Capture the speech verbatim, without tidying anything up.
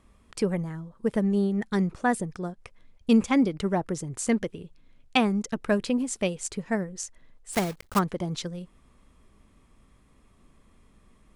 to her now with a mean, unpleasant look, intended to represent sympathy, and, approaching his face to hers, said confidentially,